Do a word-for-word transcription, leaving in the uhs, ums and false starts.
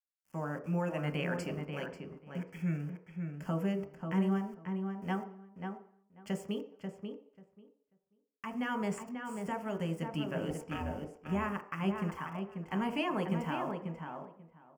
for more than a day or two. Day like, or two. Like COVID? COVID? Anyone? Anyone? No? No? No? Just me? Just me? Just me? I've now missed, I've now missed several days several of Devos. Days of Devos. Yeah, I yeah, can tell. I can tell. And my family can, and my tell. Family can tell.